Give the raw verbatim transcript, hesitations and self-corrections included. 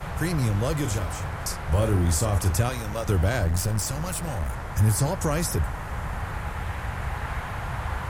premium luggage options, buttery soft Italian leather bags, and so much more. And it's all priced at